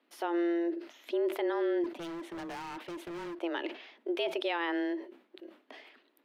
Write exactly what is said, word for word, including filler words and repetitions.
som, finns det någonting som är bra, finns det någonting man, det tycker jag är en